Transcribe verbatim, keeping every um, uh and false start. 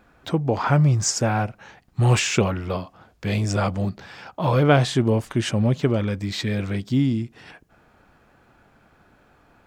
تو با همین سر ماشاءالله به این زبون. آقای وحشی باف که شما که بلدی شعر بگی،